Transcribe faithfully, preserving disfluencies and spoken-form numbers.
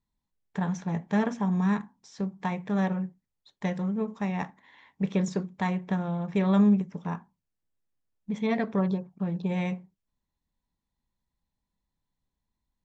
translator sama subtitler. Subtitle tuh kayak bikin subtitle film gitu, Kak. Biasanya ada project-project.